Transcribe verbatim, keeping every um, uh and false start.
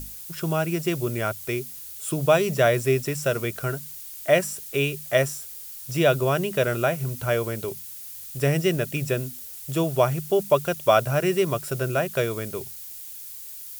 शुमारीअ जे बुनियाद ते सूबाई जाइज़े जे सर्वेखण एस ए एस जी अॻवानी करण लाइ हिमथायो वेंदो, जंहिं जे नतीजनि जो वाहिपो फ़क़ति वाधारे जे मक़सदनि लाइ कयो वेंदो।